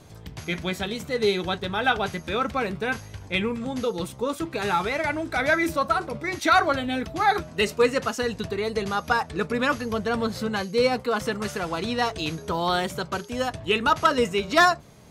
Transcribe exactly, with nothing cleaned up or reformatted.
Que pues saliste de Guatemala a Guatepeor para entrar en un mundo boscoso que a la verga nunca había visto tanto pinche árbol en el juego. Después de pasar el tutorial del mapa, lo primero que encontramos es una aldea que va a ser nuestra guarida en toda esta partida. Y el mapa desde ya